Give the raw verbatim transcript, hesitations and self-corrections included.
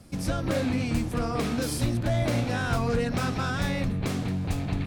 Some relief from the scenes playing out in my mind.